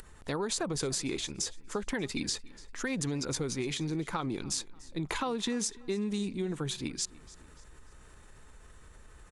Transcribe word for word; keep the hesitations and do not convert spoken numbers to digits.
There were sub-associations, fraternities, tradesmen's associations in the communes, and colleges in the universities.